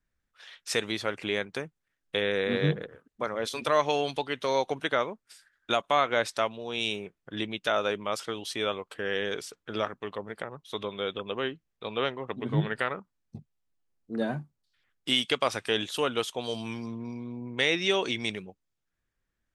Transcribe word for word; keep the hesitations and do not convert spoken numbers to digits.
servicio al cliente. Eh, Ujú. bueno, es un trabajo un poquito complicado. La paga está muy limitada y más reducida a lo que es la República Dominicana, so, donde, donde voy, donde vengo, República Ujú. Dominicana. Ya. ¿Y qué pasa? Que el sueldo es como medio y mínimo.